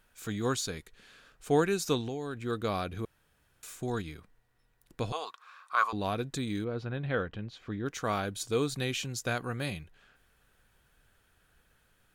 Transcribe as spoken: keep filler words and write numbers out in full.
for your sake, for it is the Lord your God who for you. Behold, I have allotted to you as an inheritance for your tribes those nations that remain,